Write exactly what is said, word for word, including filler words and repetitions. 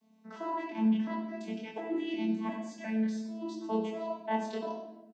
Code and Competitive in the Enhanced during the school's cultural festival.